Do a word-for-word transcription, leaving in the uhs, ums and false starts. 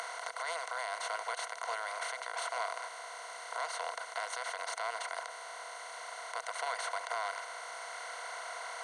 The green branch on which the glittering figure swung rustled as if in astonishment, but the voice went on.